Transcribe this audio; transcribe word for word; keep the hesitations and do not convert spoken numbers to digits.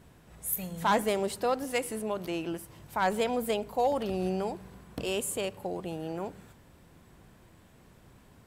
Sim. Fazemos todos esses modelos. Fazemos em courino. Esse é courino.